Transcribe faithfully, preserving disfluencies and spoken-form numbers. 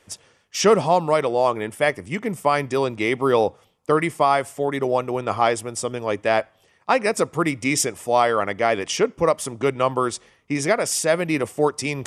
should hum right along. And in fact, if you can find Dillon Gabriel thirty-five, forty to one to win the Heisman, something like that, I think that's a pretty decent flyer on a guy that should put up some good numbers. He's got a seventy to fourteen